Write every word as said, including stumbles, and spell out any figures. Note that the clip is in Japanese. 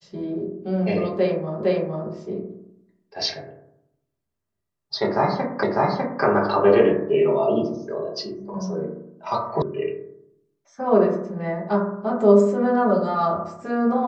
し、うん、プロええ、テインも、テインもあるし。確かに。確かに罪悪感、罪悪感なく食べれるっていうのはいいですよね、チーズとかそういう。発酵って。そうですね。あ、あとおすすめなのが、普通の